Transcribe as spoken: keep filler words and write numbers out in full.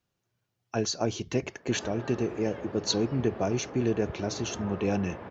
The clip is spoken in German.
Als Architekt gestaltete er überzeugende Beispiele der klassischen Moderne.